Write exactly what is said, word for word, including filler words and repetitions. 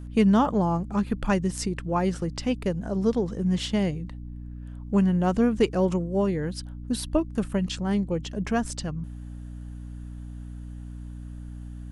He had not long occupied the seat wisely taken a little in the shade, when another of the elder warriors, who spoke the French language, addressed him.